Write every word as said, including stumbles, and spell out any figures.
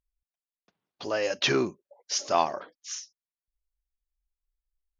Player two starts.